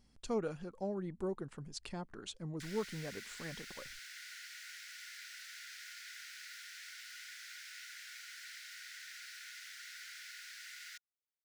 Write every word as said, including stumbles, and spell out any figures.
Toda had already broken from his captors and was working at it frantically.